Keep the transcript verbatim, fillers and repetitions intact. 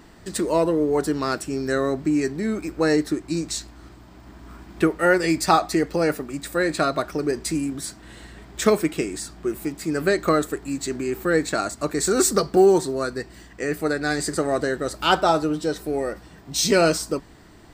to all the rewards in my team, there will be a new way to each to earn a top tier player from each franchise by collecting a team's trophy case with fifteen event cards for each N B A franchise. Okay, so this is the Bulls one, and for that ninety-six overall Derrick Rose. I thought it was just for just the